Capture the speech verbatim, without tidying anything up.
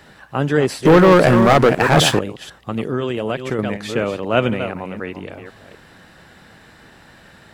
Andre Stortor and Robert Ashley on the early Electro Mix show at eleven a.m. on the radio.